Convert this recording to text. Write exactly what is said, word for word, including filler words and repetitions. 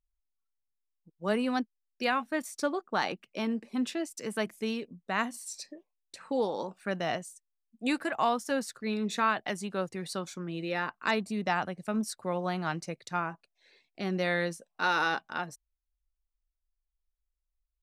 What do you want the outfits to look like? And Pinterest is like the best tool for this. You could also screenshot as you go through social media. I do that. Like if I'm scrolling on TikTok and there's a, a